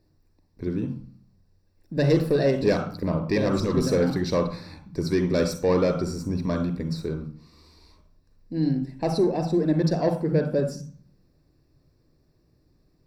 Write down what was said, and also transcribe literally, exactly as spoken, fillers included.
Bitte wie? The Hateful Eight. Ja, genau. Den habe ich nur bis zur Hälfte geschaut. Deswegen gleich Spoiler, das ist nicht mein Lieblingsfilm. Hm. Hast du, hast du in der Mitte aufgehört, weil es